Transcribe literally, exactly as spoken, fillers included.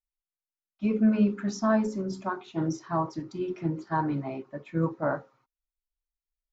Give me precise instructions how to decontaminate the trooper.